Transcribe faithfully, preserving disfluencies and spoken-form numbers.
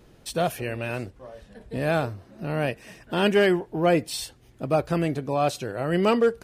stuff here, man. Yeah, all right. Andre writes about coming to Gloucester. I remember